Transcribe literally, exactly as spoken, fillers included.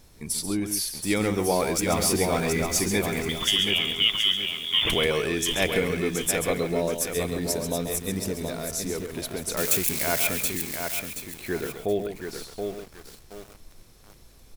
In sleuths, the owner of the wallet is now sitting on a significant whale is echoing the movements of other wallets in recent months, indicating that I C O participants are taking action to cure their holdings.